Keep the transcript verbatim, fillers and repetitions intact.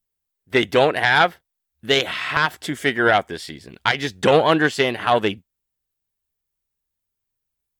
they don't have, they have to figure out this season. I just don't understand how they